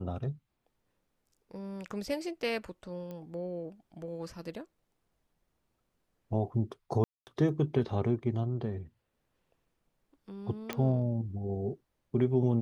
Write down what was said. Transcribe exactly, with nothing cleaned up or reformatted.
날에? 음, 그럼 생신 때 보통 뭐, 뭐 사드려? 어, 근데 그때그때 다르긴 한데, 음, 보통 뭐, 우리 부모님